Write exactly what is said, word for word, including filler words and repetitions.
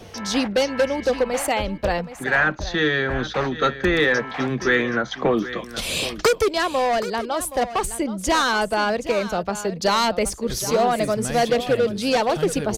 G, benvenuto come sempre. Grazie, un saluto a te e a chiunque è in ascolto. Continuiamo la nostra passeggiata, perché insomma passeggiata, escursione, quando si fa di archeologia, a volte si, pass-